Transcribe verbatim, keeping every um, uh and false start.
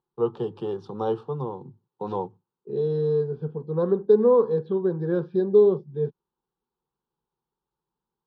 ¿Pero qué qué es, un iPhone o o no? Eh, desafortunadamente no, eso vendría siendo des